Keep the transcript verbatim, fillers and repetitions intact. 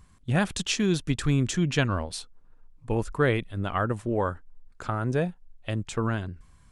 You have to choose between two generals, both great in the art of war, Conde and Turenne.